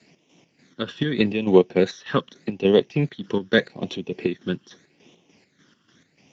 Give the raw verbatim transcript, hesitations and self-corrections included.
A few Indian workers helped in directing people back onto the pavement.